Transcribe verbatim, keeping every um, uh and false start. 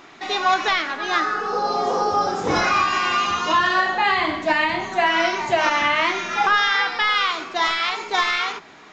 电风扇好不要？花瓣转转转。